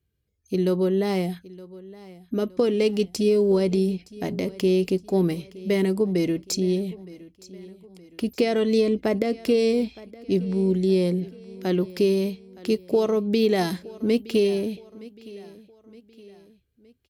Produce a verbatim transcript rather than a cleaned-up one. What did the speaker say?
I lobo laya ma polle gitye wadi pa dage ki kome bene gubedo tye kiketo lyel pa dage i bur lyel pa luke ki kuru bila me ke.